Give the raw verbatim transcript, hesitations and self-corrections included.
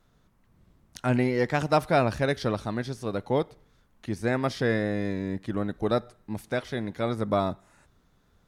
אני אקח דווקא על החלק של ה-חמש עשרה דקות, כי זה מה ש... כאילו, נקודת מפתח שנקרא לזה ב...